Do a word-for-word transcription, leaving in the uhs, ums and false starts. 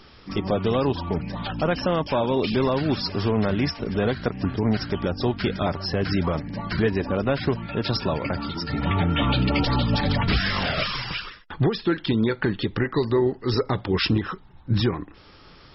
І па-беларуску. А таксама Павел Белавус, журналіст, дырэктар культурніцкай пляцоўкі «Арт-Сядзіба». Вядзе перадачу Вячаслав Ракіцкі. Вось толькі некалькі прыкладаў з апошніх дзён.